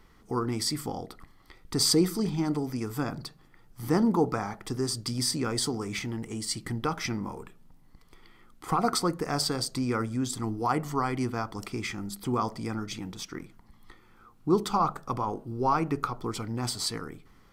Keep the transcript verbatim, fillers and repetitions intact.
or an A C fault, to safely handle the event, then go back to this D C isolation and A C conduction mode. Products like the S S D are used in a wide variety of applications throughout the energy industry. We'll talk about why decouplers are necessary,